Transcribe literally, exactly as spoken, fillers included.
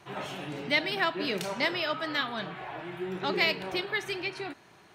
Let me help you. Let me open that one. Okay, Team Christine, get you a